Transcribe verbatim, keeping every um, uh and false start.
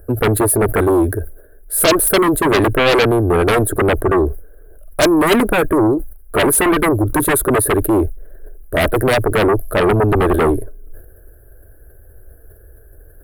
పనిచేసిన కలీగ్ సంస్థ నుంచి వెళ్ళిపోవాలని నిర్ణయించుకున్నప్పుడు అన్నేళ్ల పాటు కలిసి ఉండటం గుర్తు చేసుకునేసరికి పాత జ్ఞాపకాలు కళ్ళ ముందు మెదిలాయి.